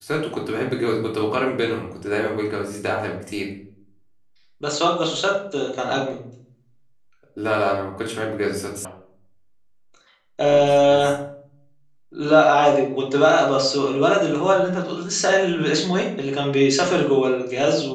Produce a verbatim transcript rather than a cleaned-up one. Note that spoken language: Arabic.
بس انا كنت بحب الجواز، كنت بقارن بينهم، كنت دايما بقول الجوازيز ده احلى بكتير. بس هو الجاسوسات كان اجمد. لا لا، انا ما كنتش بحب الجوازيات الصراحه خالص. آه لا عادي كنت بقى، بس الولد اللي هو اللي انت بتقول لسه قايل اسمه ايه، اللي كان بيسافر جوه الجهاز